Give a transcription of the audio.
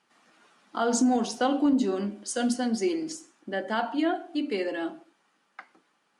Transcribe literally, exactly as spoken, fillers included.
Els murs del conjunt són senzills, de tàpia i pedra.